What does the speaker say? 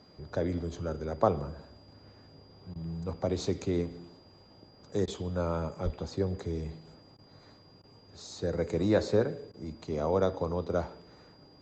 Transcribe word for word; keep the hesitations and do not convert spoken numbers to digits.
el Cabildo Insular de La Palma. Nos parece que es una actuación que se requería hacer y que ahora con otras